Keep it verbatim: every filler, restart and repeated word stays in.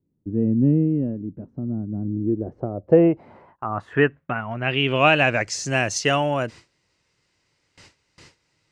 aînés, les personnes dans, dans le milieu de la santé. Ensuite, ben, on arrivera à la vaccination.